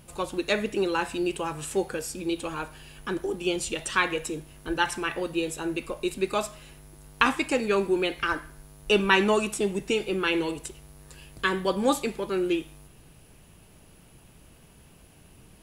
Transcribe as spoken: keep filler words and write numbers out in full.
Of course, with everything in life, you need to have a focus. You need to have an audience you're targeting, and that's my audience. And because it's because African young women are a minority within a minority, and but most importantly,